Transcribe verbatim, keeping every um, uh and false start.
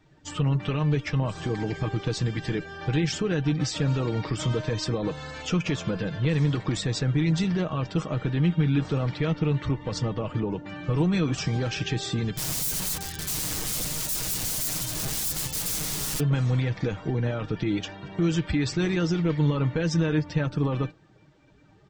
Tunun dram və kino aktyorluğu fakültəsini bitirib, rejissor Ədil İskəndərovun kursunda təhsil alıb. Çox keçmədən, yəni min doqquz yüz səksən birinci ildə artıq Akademik Milli Dram Teatrın truppasına daxil olub. Romeo üçün yaşı keçsiyinib. Məmnuniyyətlə oynayardı deyir. Özü piyeslər yazır və bunların bəziləri teatrlarda